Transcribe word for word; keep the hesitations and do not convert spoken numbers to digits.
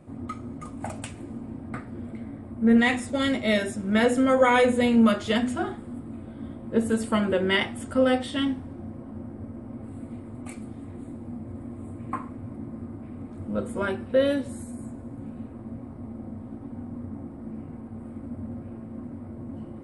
The next one is Mesmerizing Magenta. This is from the Mattes collection. Looks like this.